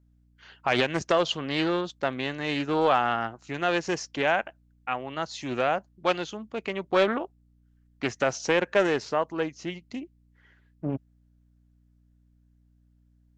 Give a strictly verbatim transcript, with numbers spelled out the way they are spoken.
Allá en Estados Unidos también he ido a, fui una vez a esquiar a una ciudad, bueno, es un pequeño pueblo que está cerca de Salt Lake City.